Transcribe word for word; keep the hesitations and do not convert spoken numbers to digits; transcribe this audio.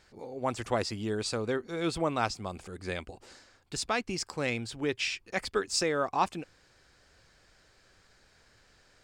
once or twice a year, so there, there was one last month, for example. Despite these claims, which experts say are often